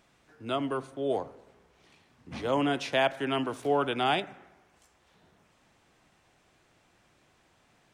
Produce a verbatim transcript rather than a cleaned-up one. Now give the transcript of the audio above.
number four. Jonah chapter number four tonight.